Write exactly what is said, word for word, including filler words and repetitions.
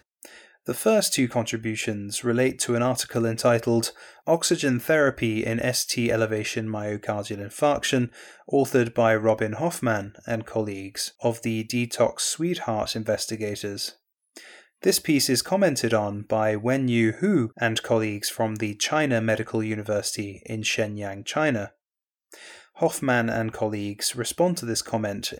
The first two contributions relate to an article entitled Oxygen Therapy in S T Elevation Myocardial Infarction, authored by Robin Hoffman and colleagues of the Detox Sweetheart investigators. This piece is commented on by Wenyu Hu and colleagues from the China Medical University in Shenyang, China. Hoffman and colleagues respond to this comment